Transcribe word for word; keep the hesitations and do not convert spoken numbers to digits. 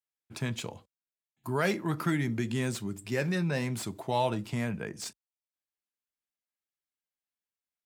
potential. Great recruiting begins with getting the names of quality candidates.